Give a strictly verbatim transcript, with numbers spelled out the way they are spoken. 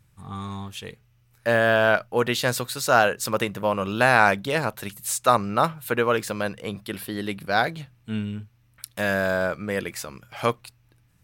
Ja, uh, tjej. Eh, och det känns också så här som att det inte var något läge att riktigt stanna, för det var liksom en enkelfilig väg mm. eh, med liksom högt